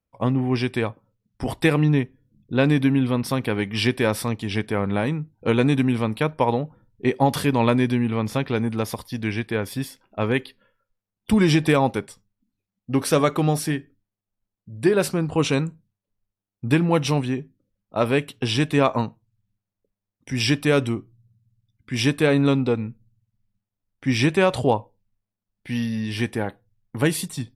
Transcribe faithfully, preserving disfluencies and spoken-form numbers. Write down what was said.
un nouveau G T A, pour terminer l'année deux mille vingt-cinq avec G T A cinq et G T A Online, euh, l'année deux mille vingt-quatre, pardon, et entrer dans l'année deux mille vingt-cinq, l'année de la sortie de G T A six, avec tous les G T A en tête. Donc ça va commencer dès la semaine prochaine, dès le mois de janvier, avec G T A un, puis G T A deux, puis G T A in London, puis G T A trois, puis G T A Vice City,